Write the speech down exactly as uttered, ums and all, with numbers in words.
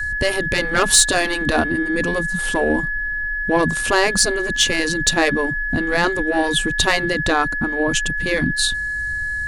There had been rough stoning done in the middle of the floor, while the flags under the chairs and table and round the walls retained their dark, unwashed appearance.